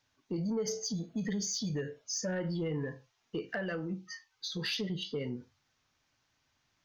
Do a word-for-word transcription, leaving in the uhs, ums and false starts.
Les dynasties idrisside, saadienne et alaouite sont chérifiennes.